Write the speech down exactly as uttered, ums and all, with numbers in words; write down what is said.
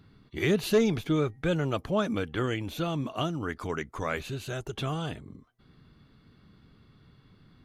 It seems to have been an appointment during some unrecorded crisis at the time.